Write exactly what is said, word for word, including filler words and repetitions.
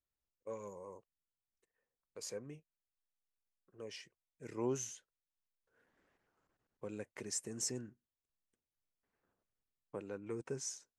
اه اه. اسامي. ماشي. الروز، ولا الكريستنسن، ولا اللوتس،